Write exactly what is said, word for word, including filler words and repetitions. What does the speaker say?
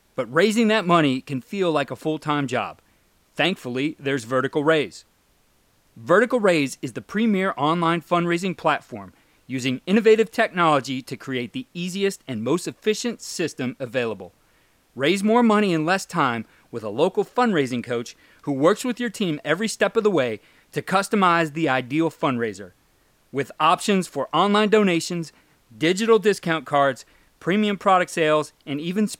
But raising that money can feel like a full-time job. Thankfully, there's Vertical Raise. Vertical Raise is the premier online fundraising platform using innovative technology to create the easiest and most efficient system available. Raise more money in less time with a local fundraising coach who works with your team every step of the way to customize the ideal fundraiser. With options for online donations, digital discount cards, premium product sales, and even